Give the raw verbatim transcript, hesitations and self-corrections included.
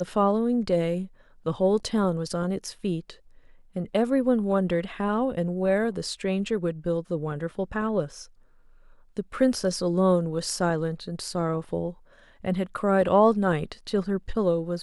The following day, the whole town was on its feet, and everyone wondered how and where the stranger would build the wonderful palace. The princess alone was silent and sorrowful, and had cried all night till her pillow was